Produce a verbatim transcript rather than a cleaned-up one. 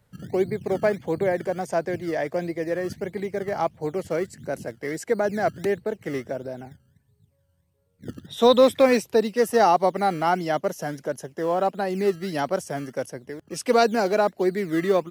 कोई भी profile photo add करना चाहते हो तो ये आइकॉन दिखाई दे रहा है, इस पर क्लिक करके आप फ़ोटो स्विच कर सकते हो। इसके बाद में अपडेट पर क्लिक कर देना। सो so, दोस्तों इस तरीके से आप अपना नाम यहाँ पर चेंज कर सकते हो और अपना इमेज भी यहाँ पर चेंज कर सकते हो। इसके बाद में अगर आप कोई भी वीडियो